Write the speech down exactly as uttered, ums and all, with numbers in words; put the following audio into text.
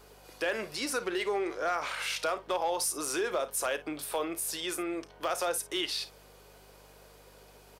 Denn diese Belegung ja, stammt noch aus Silberzeiten von Season, was weiß ich.